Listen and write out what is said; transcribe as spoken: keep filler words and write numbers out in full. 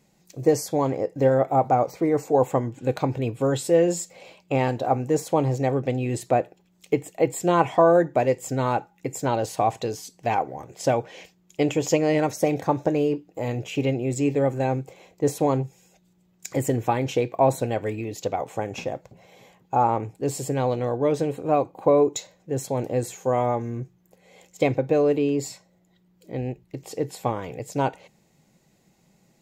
This one, there are about three or four from the company Versus, and um, this one has never been used, but it's it's not hard, but it's not it's not as soft as that one. So, interestingly enough, same company, and she didn't use either of them. This one is in fine shape, also never used, about friendship. Um, this is an Eleanor Roosevelt quote. This one is from Stampabilities, and it's it's fine. It's not